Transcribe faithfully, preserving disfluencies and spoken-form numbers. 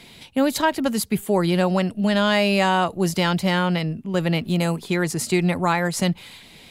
You know, we've talked about this before. You know, when, when I uh, was downtown and living it, you know, here as a student at Ryerson,